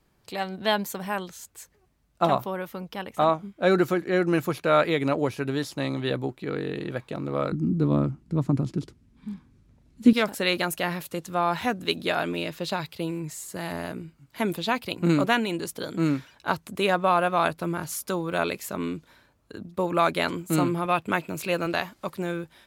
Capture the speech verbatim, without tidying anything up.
vem som helst kan ja. få det att funka. Liksom. Ja. Jag, gjorde för, jag gjorde min första egna årsredovisning via Bookio i, i veckan. Det var, det var, det var fantastiskt. Mm. Jag tycker också det är ganska häftigt vad Hedvig gör med försäkrings, eh, hemförsäkring mm. och den industrin. Mm. Att det har bara varit de här stora liksom, bolagen som mm. har varit marknadsledande och nu